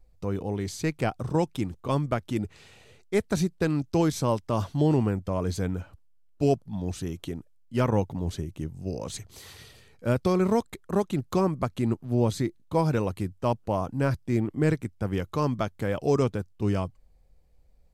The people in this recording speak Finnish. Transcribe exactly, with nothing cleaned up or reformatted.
toi oli sekä rockin comebackin, että sitten toisaalta monumentaalisen popmusiikin ja rockmusiikin vuosi. Toi oli rock, rockin comebackin vuosi kahdellakin tapaa. Nähtiin merkittäviä comebackkejä, odotettuja